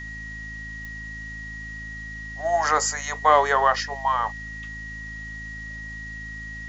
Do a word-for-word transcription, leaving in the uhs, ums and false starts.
Ужасы, ебал я вашу маму.